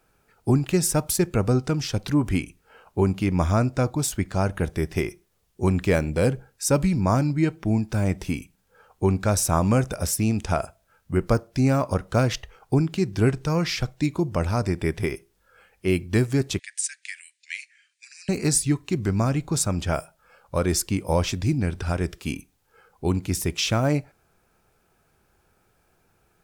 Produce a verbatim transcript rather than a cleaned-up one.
उनके सबसे प्रबलतम शत्रु भी उनकी महानता को स्वीकार करते थे। उनके अंदर सभी मानवीय पूर्णताएं थी। उनका सामर्थ्य असीम था। विपत्तियां और कष्ट उनकी दृढ़ता और शक्ति को बढ़ा देते थे। एक दिव्य चिकित्सक के रूप में उन्होंने इस युग की बीमारी को समझा और इसकी औषधि निर्धारित की। उनकी शिक्षाएं